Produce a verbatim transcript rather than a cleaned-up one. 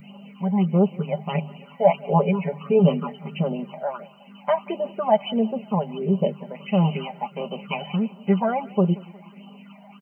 would adversely affect sick or injured crew members returning to Earth. After the selection of the Soyuz as the return vehicle for this mission, designed for the